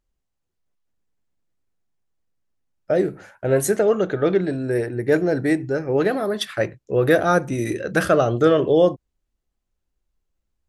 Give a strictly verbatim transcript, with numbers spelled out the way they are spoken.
ايوه. انا نسيت اقول لك، الراجل اللي اللي جالنا البيت ده، هو جه ما عملش حاجه، هو جه قعد ي- دخل عندنا الاوض.